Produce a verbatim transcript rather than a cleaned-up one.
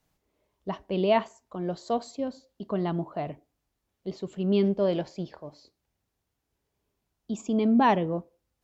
las peleas con los socios y con la mujer, el sufrimiento de los hijos. Y sin embargo,